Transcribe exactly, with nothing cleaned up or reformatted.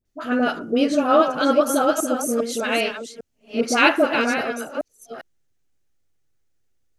انا مية وسبعمية وات انا باصه باصه بس مش معايا، مش عارفه ابقى معايا.